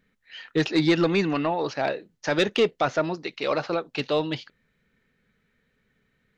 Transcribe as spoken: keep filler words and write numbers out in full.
Es, y es lo mismo, ¿no? O sea, saber que pasamos de que ahora solo, que todo México